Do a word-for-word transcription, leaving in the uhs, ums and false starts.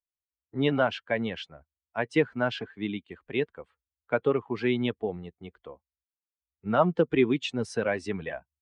Не наш, конечно, а тех наших великих предков, которых уже и не помнит никто. Нам-то привычна сыра земля,